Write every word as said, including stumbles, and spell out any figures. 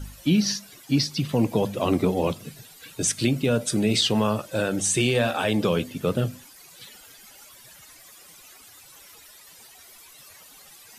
ist, ist sie von Gott angeordnet. Das klingt ja zunächst schon mal ähm, sehr eindeutig, oder?